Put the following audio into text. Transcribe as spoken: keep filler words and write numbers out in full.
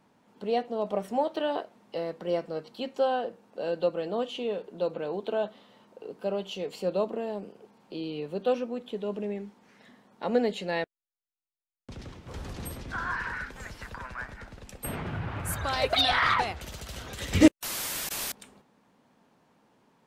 Приятного просмотра, э, приятного аппетита, э, доброй ночи, доброе утро. Короче, все доброе. И вы тоже будьте добрыми. А мы начинаем. Спайк на Б.